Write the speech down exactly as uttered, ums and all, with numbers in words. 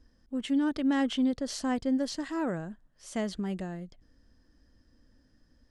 "Would you not imagine it a sight in the Sahara?" says my guide.